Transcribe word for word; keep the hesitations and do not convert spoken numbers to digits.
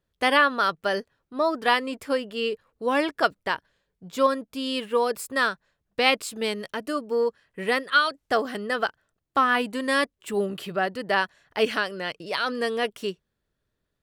ꯇꯔꯥꯃꯥꯄꯜ ꯃꯧꯗ꯭ꯔꯥꯅꯤꯊꯣꯢꯒꯤ ꯋꯥꯔꯜꯗ ꯀꯞꯇ Jonty ꯔꯣꯗ꯭ꯁꯅ batsman ꯑꯗꯨꯕꯨ ꯔꯟ ꯑꯥꯎꯠ ꯇꯧꯍꯟꯅꯕ ꯄꯥꯏꯗꯨꯅ ꯆꯣꯡꯈꯤꯕ ꯑꯗꯨꯗ ꯑꯩꯍꯥꯛꯅ ꯌꯥꯝꯅ ꯉꯛꯈꯤ ꯫